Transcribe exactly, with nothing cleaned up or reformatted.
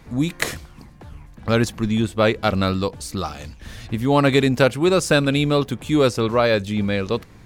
week that is produced by Arnaldo Slaen. If you want to get in touch with us, send an email to q s l r i at gmail dot